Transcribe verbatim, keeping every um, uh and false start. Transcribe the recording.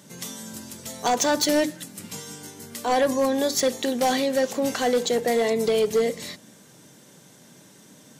Atatürk Arıburnu, Settülbahi ve Kum Kale cephelerindeydi.